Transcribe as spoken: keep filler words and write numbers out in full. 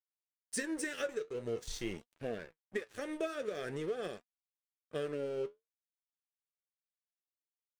全然ありだと思うし、はい、でハンバーガーにはあの